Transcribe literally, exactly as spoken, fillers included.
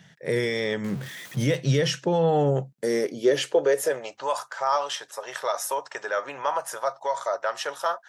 יש פה, יש פה בעצם ניתוח קר שצריך לעשות כדי להבין מה מצבת כוח האדם שלך,